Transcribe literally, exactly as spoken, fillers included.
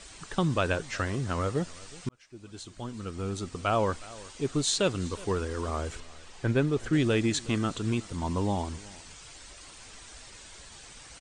come by that train, however. Much to the disappointment of those at the Bower, it was seven before they arrived, and then the three ladies came out to meet them on the lawn.